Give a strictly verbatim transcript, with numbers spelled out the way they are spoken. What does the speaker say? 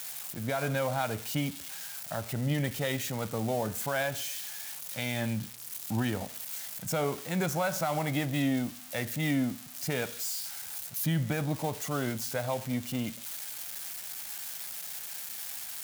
We've got to know how to keep our communication with the Lord fresh and real. And so in this lesson, I want to give you a few tips, a few biblical truths to help you keep